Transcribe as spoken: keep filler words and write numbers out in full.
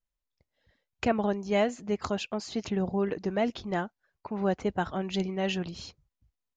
Cameron Diaz décroche ensuite le rôle de Malkina, convoité par Angelina Jolie.